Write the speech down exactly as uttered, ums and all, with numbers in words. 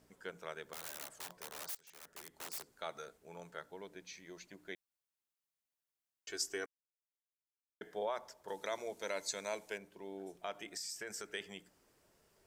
că într-adevăr era foarte rasă și era pericol să cadă un om pe acolo, deci eu știu că aceste POAT, Programul Operațional pentru Asistență Tehnică